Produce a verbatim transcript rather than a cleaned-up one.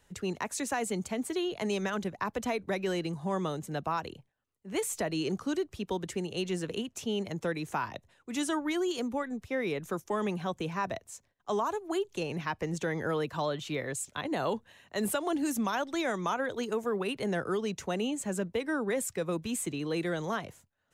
between exercise intensity and the amount of appetite-regulating hormones in the body. This study included people between the ages of eighteen and thirty-five, which is a really important period for forming healthy habits. A lot of weight gain happens during early college years, I know, and someone who's mildly or moderately overweight in their early twenties has a bigger risk of obesity later in life.